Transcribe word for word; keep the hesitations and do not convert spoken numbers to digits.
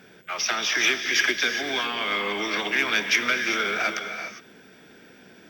Alors c'est un sujet plus que tabou, hein. Euh, aujourd'hui on a du mal de, à